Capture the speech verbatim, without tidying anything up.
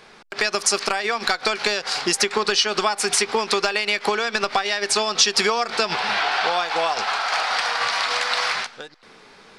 Торпедовцы втроем, как только истекут еще двадцать секунд удаления Кулемина, появится он четвертым. Ой, гол.